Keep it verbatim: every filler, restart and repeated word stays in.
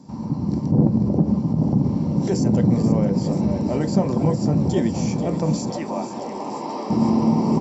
Песня так называется. Александр Марцинкевич отомстила.